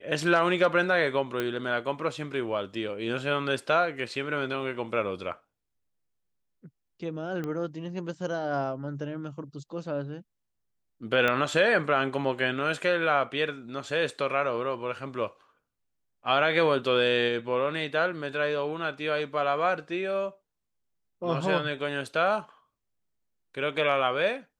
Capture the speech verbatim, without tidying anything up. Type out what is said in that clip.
Es la única prenda que compro y me la compro siempre igual, tío. Y no sé dónde está, que siempre me tengo que comprar otra. Qué mal, bro. Tienes que empezar a mantener mejor tus cosas, ¿eh? Pero no sé, en plan, como que no es que la pierda, no sé, esto es raro, bro. Por ejemplo, ahora que he vuelto de Polonia y tal, me he traído una, tío, ahí para lavar, tío. No sé Ajá. dónde coño está. Creo que la lavé.